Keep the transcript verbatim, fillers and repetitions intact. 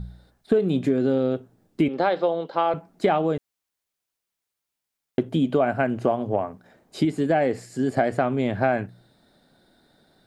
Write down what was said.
所以你觉得鼎泰丰它价位、地段和装潢，其实在食材上面和